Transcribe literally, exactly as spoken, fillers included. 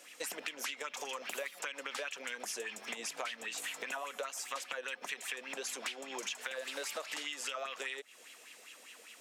Ist mit dem Siegerthron, Black, deine Bewertungen sind mies peinlich. Genau das, was bei Leuten fehlt, findest du gut. Wenn es nach dieser Regel